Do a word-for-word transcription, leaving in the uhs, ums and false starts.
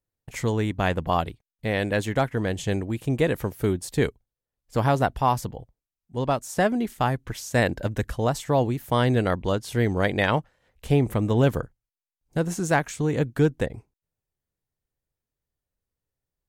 naturally by the body. And as your doctor mentioned, we can get it from foods too. So how's that possible? Well, about seventy-five percent of the cholesterol we find in our bloodstream right now came from the liver. Now, this is actually a good thing.